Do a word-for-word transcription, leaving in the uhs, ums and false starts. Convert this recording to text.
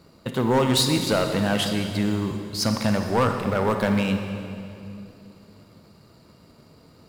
You have to roll your sleeves up and actually do some kind of work. And by work, I mean